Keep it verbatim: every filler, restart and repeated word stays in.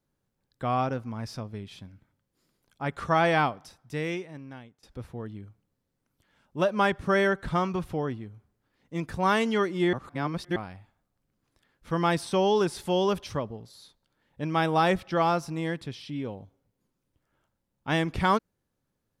God of my salvation, I cry out day and night before you. Let my prayer come before you. Incline your ear, for my soul is full of troubles, and my life draws near to Sheol. I am counted